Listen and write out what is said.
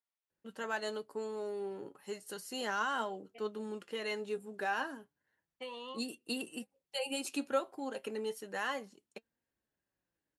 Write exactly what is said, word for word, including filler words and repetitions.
trabalhando com rede social, todo mundo querendo divulgar. Sim. E, e, e tem gente que procura aqui na minha cidade.